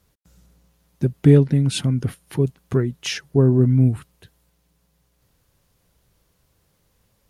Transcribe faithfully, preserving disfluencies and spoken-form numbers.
The buildings on the footbridge were removed.